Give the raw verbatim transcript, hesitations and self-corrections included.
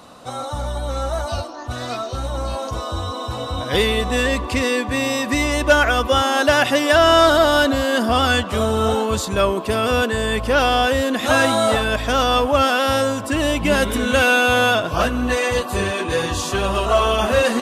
عيدك بذي بعض الأحيان هجوس، لو كان كائن حي حاولت قتله. غنيت للشهرة